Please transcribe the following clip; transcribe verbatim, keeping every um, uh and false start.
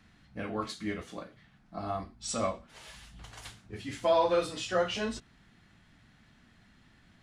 and it works beautifully. Um, so if you follow those instructions,